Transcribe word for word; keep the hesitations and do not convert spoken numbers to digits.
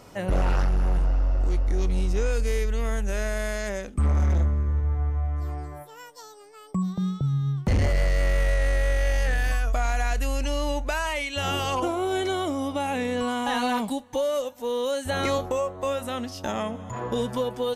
With me, you gave the one that para tudo bailão, no bailão. Ela com o popozão e o popozão no chão. O popozão